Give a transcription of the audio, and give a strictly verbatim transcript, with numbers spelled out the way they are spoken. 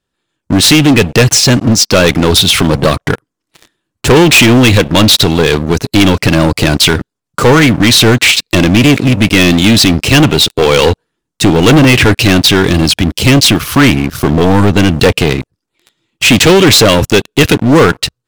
Receiving a death sentence diagnosis from a doctor. Told she only had months to live with anal canal cancer, Corey researched and immediately began using cannabis oil to eliminate her cancer and has been cancer-free for more than a decade. She told herself that if it worked,